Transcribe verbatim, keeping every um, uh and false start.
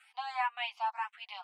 नै आमाइ जाब्रा फैदों।